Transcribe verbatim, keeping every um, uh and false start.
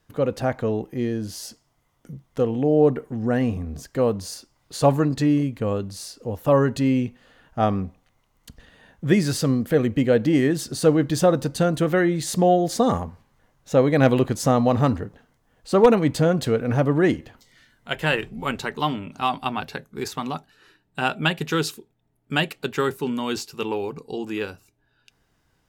we've got to tackle is the Lord reigns, God's sovereignty, God's authority. Um, these are some fairly big ideas, so we've decided to turn to a very small psalm. So we're going to have a look at Psalm one hundred. So why don't we turn to it and have a read? Okay, it won't take long. I, I might take this one. Uh, make a joyful, make a joyful noise to the Lord, all the earth.